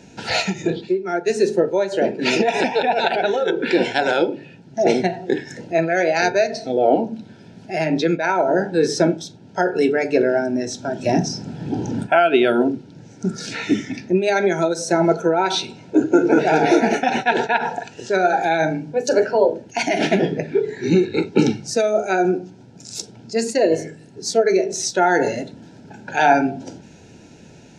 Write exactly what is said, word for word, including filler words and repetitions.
This is for voice recognition. Hello. Hello. And Larry Abbott. Hello. And Jim Bauer, who's some partly regular on this podcast. Howdy, everyone. And me, I'm your host, Salma Karashi. Uh, so, um... Must have a cold. So, um, just to sort of get started, um,